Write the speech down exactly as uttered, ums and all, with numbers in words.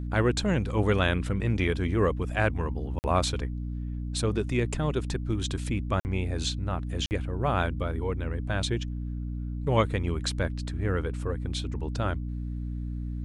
I returned overland from India to Europe with admirable velocity, so that the account of Tipu's defeat by me has not as yet arrived by the ordinary passage, nor can you expect to hear of it for a considerable time.